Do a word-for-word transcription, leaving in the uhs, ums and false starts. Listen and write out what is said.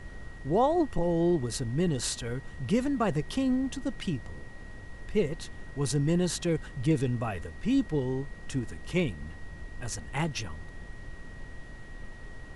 Walpole was a minister given by the king to the people. Pitt was a minister given by the people to the king as an adjunct.